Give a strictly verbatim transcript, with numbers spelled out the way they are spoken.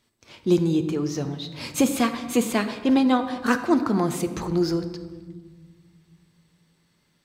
Lénie était aux anges. « C'est ça, c'est ça. Et maintenant, raconte comment c'est pour nous autres. »